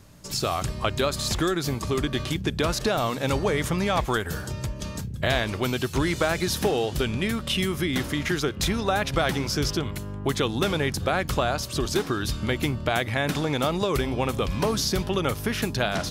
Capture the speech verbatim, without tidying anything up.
sock, a dust skirt is included to keep the dust down and away from the operator. And when the debris bag is full, the new Q V features a two-latch bagging system, which eliminates bag clasps or zippers, making bag handling and unloading one of the most simple and efficient tasks.